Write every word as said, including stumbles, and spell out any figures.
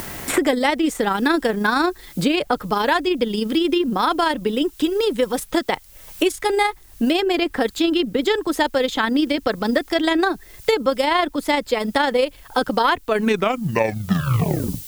इस गल्लै दी सराह्ना करना जे अखबारा दी डलीवरी दी माह्‌बार बिलिंग किन्नी व्यवस्थत ऐ। इस कन्नै में मेरे खर्चें गी बिजन कुसै परेशानी दे प्रबंधत करी लैन्नां ते बगैर कुसै चैंता दे अखबार पढ़ने दा नाम